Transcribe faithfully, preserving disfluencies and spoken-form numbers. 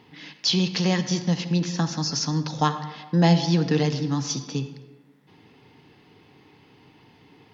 Tu éclaires dix-neuf mille cinq cent soixante-trois ma vie au-delà de l'immensité.